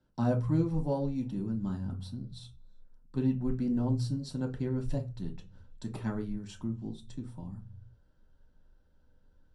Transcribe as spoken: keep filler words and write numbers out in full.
I approve of all you do in my absence, but it would be nonsense and appear affected to carry your scruples too far.